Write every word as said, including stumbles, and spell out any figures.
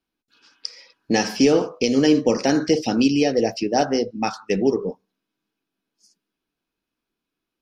Nació en una importante familia de la ciudad de Magdeburgo.